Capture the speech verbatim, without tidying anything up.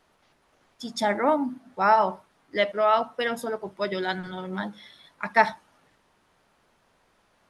Chicharrón, wow, le he probado, pero solo con pollo, la normal. Acá.